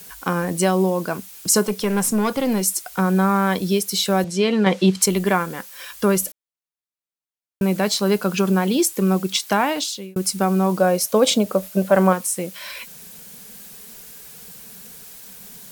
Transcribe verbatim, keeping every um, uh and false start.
а, диалога. Все-таки насмотренность, она есть еще отдельно и в Телеграме. То есть да, человек как журналист, ты много читаешь, и у тебя много источников информации.